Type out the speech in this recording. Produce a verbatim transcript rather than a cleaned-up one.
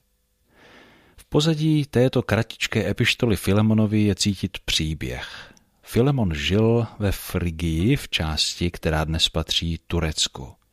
V pozadí této kratičké epištoly Filemonovi je cítit příběh. Filemon žil ve Frygii v části, která dnes patří Turecku.